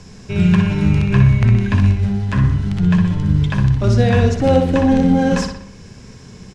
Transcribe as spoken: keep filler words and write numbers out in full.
'Cause there's nothing in this